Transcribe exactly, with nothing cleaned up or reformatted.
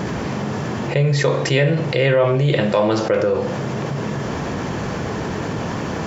Heng Siok Tian, A Ramli and Thomas Braddell.